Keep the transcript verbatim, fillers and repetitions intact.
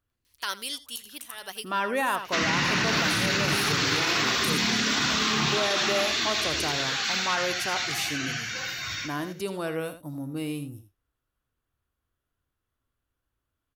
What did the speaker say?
Tamil TV ধারাবাহিক Maria kọrọ akụkọ banyere bụ ebe ọ chọtara ọmarịcha osimiri na ndị nwere omume enyi.